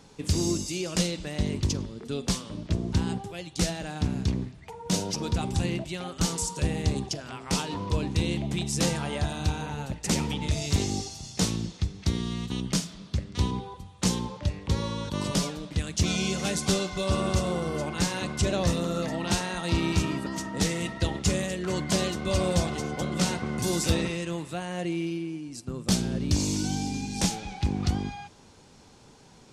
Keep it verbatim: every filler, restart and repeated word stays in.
Il faut dire les mecs demain après le gala. Je me taperai bien un steak, un ras-le-bol des pizzerias. Terminé. Combien qui reste au borne? À quelle heure on arrive? Et dans quel hôtel borgne on va poser nos valises, nos valises?